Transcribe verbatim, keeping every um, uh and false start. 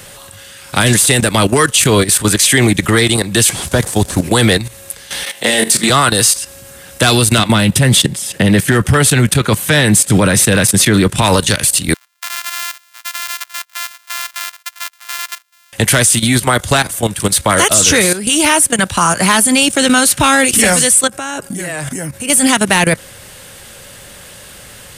I understand that my word choice was extremely degrading and disrespectful to women. And to be honest, that was not my intentions. And if you're a person who took offense to what I said, I sincerely apologize to you. And tries to use my platform to inspire That's others. That's true. He has been a pot, hasn't he, for the most part, except yeah. for the slip up? Yeah. yeah. He doesn't have a bad rep.